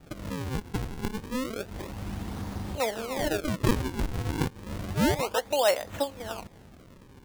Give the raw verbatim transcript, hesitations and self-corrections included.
หนูหนูก็ป่วยอ่ะช่วงนี้